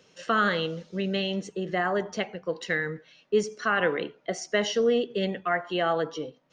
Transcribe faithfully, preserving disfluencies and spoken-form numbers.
Fine remains a valid technical term, is pottery, especially in archaeology.